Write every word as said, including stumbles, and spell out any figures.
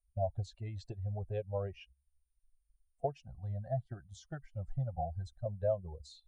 Malchus gazed at him with admiration. Fortunately, an accurate description of Hannibal has come down to us.